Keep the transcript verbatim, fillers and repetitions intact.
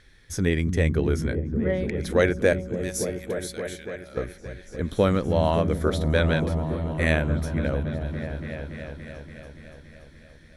Fascinating tangle, isn't it? Right. It's right at that messy intersection of employment law, the First Amendment, and, you know,